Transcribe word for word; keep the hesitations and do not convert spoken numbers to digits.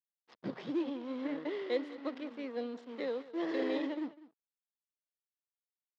Spooky. It's spooky season still to me.